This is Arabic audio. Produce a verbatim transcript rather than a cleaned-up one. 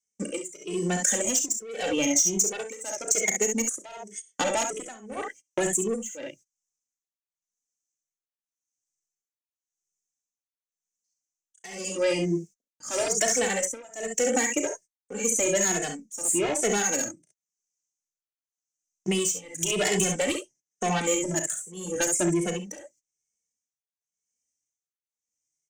الف ما تخلّيهاش مستوية أوي، يعني عشان أنتِ برضه لسه هتحطّي الحاجات mix بعض على بعض كده على النار وهتسيبيهم شوية. أيوه، خلاص داخلة على سِوَى تلات أرباع كده، روحي سايباها على جنب، صافياه وسايباها على جنب. ماشي، هتجيبي بقى الجمبري، طبعًا لازم هتغسليه غسلة نضيفة جدًا.